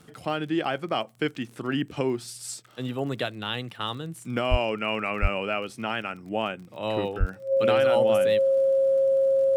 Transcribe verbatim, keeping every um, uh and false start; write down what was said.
quantity. I have about fifty-three posts. And you've only got nine comments? No, no, no, no. That was nine on one, oh, Cooper. But nine it was all on one. The same.